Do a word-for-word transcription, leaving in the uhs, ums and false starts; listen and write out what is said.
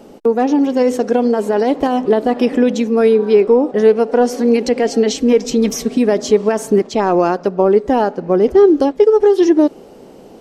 Uważam, że to jest ogromna zaleta dla takich ludzi w moim wieku, żeby po prostu nie czekać na śmierć i nie wsłuchiwać się w własne ciała, a to boli to, a to boli tamto, tylko po prostu, żeby